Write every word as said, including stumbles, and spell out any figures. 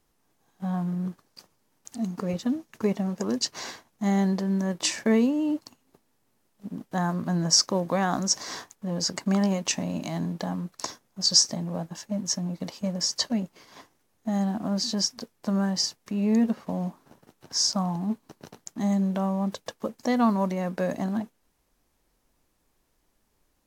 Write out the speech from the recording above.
um, in Greaton, Greaton Village, and in the tree, um, in the school grounds, there was a camellia tree, and um, I was just standing by the fence, and you could hear this tui, and it was just the most beautiful song, and I wanted to put that on audiobook, and I